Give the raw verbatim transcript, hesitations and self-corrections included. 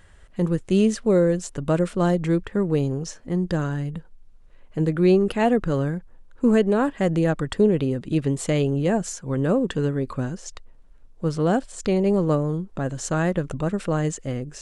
And with these words the butterfly drooped her wings and died. And the green caterpillar, who had not had the opportunity of even saying yes or no to the request, was left standing alone by the side of the butterfly's eggs.